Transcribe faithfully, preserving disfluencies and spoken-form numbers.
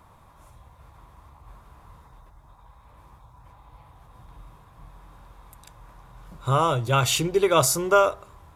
Ha ya, şimdilik aslında